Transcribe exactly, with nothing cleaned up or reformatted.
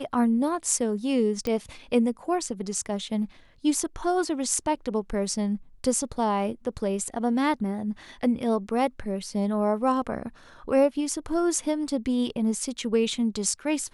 are not so used if, in the course of a discussion, you suppose a respectable person to supply the place of a madman, an ill-bred person, or a robber, or if you suppose him to be in a situation disgraceful